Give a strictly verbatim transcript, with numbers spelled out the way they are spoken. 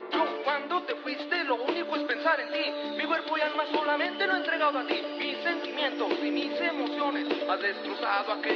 Yo cuando te fuiste lo único es pensar en ti. Mi cuerpo y alma solamente lo he entregado a ti. Mis sentimientos y mis emociones has destrozado aquel